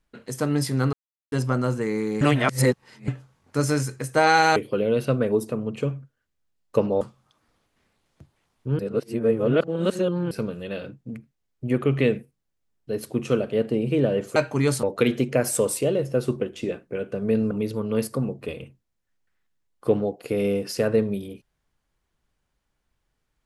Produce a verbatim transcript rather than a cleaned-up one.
están mencionando las bandas de No, ya. ese- Entonces está Frijolero, esa me gusta mucho. Como mm, de los Steve Aola, no sé, de esa manera. Yo creo que la escucho la que ya te dije y la de Frijolero curioso. como crítica social está súper chida, pero también lo mismo no es como que como que sea de mi